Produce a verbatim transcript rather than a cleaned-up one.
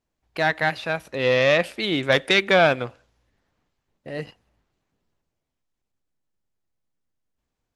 Que a cachaça. É, fi, vai pegando. É,